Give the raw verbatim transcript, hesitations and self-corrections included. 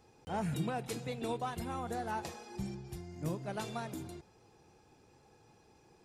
เมื่อกินปิ้งหนูบ้านเฮาเด้อละหนูกำลังมัน